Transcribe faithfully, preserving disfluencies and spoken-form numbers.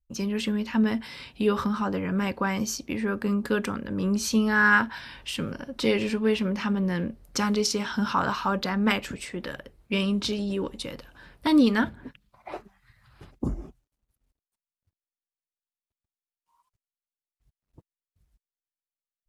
就是因为他们也有很好的人脉关系，比如说跟各种的明星啊什么的，这也就是为什么他们能将这些很好的豪宅卖出去的原因之一，我觉得。那你呢？